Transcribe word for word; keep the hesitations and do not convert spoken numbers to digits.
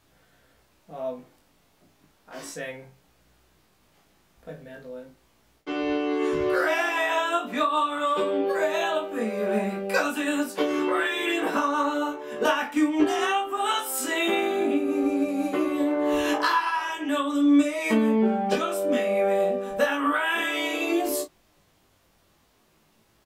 Um, I sang, played mandolin. Grab your umbrella, baby, cause it's raining hard like you've never seen. I know that maybe, just maybe, that rain's